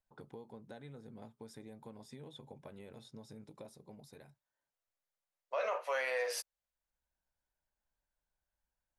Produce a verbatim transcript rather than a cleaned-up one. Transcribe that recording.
que puedo contar y los demás pues serían conocidos o compañeros. No sé en tu caso cómo será. Bueno, pues